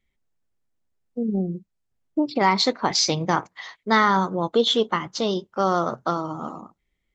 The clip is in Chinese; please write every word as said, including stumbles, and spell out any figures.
嗯，听起来是可行的。那我必须把这一个呃